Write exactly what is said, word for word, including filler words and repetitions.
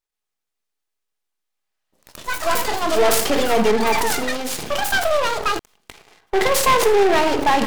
Just kidding, I didn't have to sneeze. We're gonna start doing right by